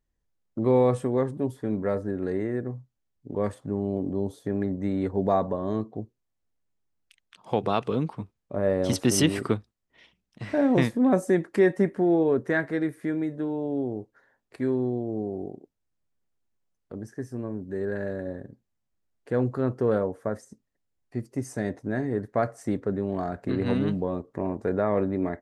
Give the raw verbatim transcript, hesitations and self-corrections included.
Gosto, gosto de um filme brasileiro, gosto de, um, de uns filmes de roubar banco, Roubar banco? é, Que uns filmes, específico? é, uns filmes assim, porque, tipo, tem aquele filme do, que o, eu me esqueci o nome dele, é, que é um cantor, é o Five- fifty Cent, né? Ele participa de um lá, que ele rouba um Uhum. banco, pronto, é da hora demais.